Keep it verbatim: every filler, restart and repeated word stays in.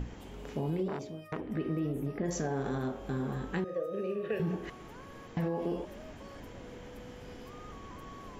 For me, it's one weekly because uh, uh, I'm the only one. I will